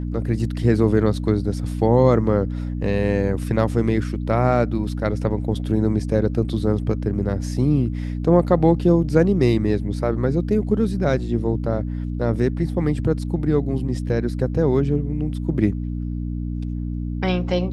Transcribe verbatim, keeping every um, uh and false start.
não acredito que resolveram as coisas dessa forma. É, o final foi meio chutado, os caras estavam construindo um mistério há tantos anos pra terminar assim. Então acabou que eu desanimei mesmo, sabe? Mas eu tenho curiosidade de voltar a ver, principalmente pra descobrir alguns mistérios que até hoje eu não descobri. Entendi.